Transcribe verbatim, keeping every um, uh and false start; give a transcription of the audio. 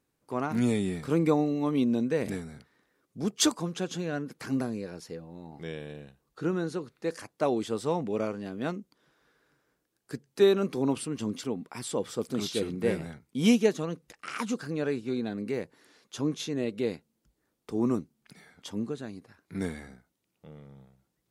거나 예, 예. 그런 경험이 있는데 네네. 무척 검찰청에 가는데 당당하게 가세요. 네. 그러면서 그때 갔다 오셔서 뭐라 그러냐면 그때는 돈 없으면 정치를 할 수 없었던 그렇죠. 시절인데 네네. 이 얘기가 저는 아주 강렬하게 기억이 나는 게 정치인에게 돈은 정거장이다. 네. 음.